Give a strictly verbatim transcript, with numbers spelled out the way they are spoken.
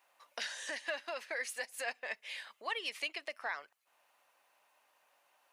First, that's a, what do you think of the crown?